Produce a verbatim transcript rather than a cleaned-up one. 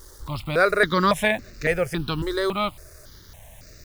Cospedal reconoce que hay doscientos mil euros